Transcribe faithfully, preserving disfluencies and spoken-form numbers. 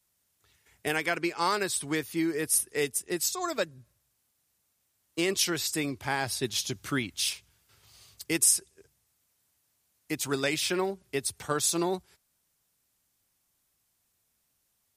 And I got to be honest with you, it's it's it's sort of a interesting passage to preach. It's it's relational, it's personal.